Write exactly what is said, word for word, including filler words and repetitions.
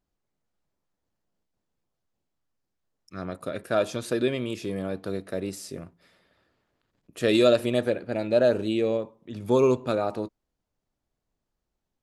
No, ma è ca- è ca- ci sono stati due miei amici che mi hanno detto che è carissimo. Cioè io alla fine per, per andare a Rio il volo l'ho pagato